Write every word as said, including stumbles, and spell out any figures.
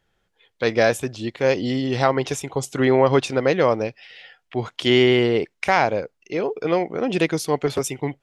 Pegar essa dica e realmente assim construir uma rotina melhor, né? Porque, cara, eu, eu não, eu não diria que eu sou uma pessoa assim com